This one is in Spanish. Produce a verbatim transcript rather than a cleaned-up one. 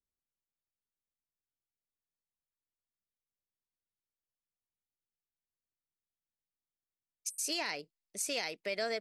Sí hay, sí hay, pero